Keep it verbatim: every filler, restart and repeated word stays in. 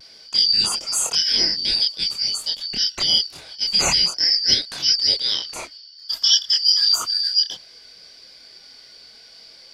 The musical style may have influenced the conductor, and this is a red card layout.